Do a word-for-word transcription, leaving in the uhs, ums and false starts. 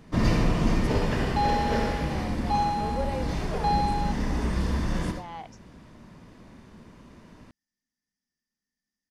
what I realized was that